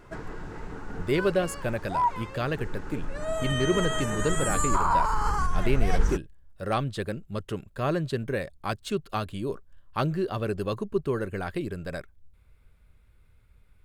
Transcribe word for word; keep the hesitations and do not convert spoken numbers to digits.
தேவதாஸ் கனகலா இக்காலகட்டத்தில் இந்நிறுவனத்தின் முதல்வராக இருந்தார், அதே நேரத்தில் ராம்ஜகன் மற்றும் காலஞ்சென்ற அச்யுத் ஆகியோர் அங்கு அவரது வகுப்புத் தோழர்களாக இருந்தனர்.